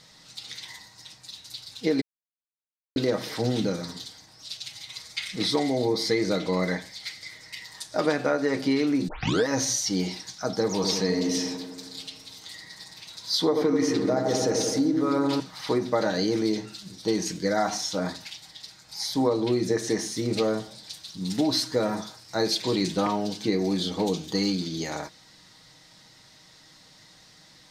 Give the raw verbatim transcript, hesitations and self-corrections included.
Ele, ele afunda. Zombam vocês agora. A verdade é que ele desce até vocês. Sua felicidade excessiva foi para ele desgraça. Sua luz excessiva busca a escuridão que os rodeia.